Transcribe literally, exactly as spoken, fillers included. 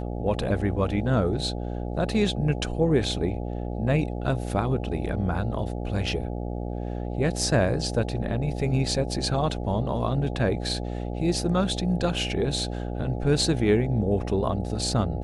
what everybody knows, that he is notoriously, nay avowedly, a man of pleasure, yet says that in anything he sets his heart upon or undertakes, he is the most industrious and persevering mortal under the sun.